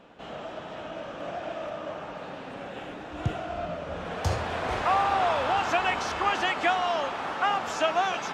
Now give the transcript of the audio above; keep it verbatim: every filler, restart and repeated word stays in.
Oh, what an exquisite goal! Absolute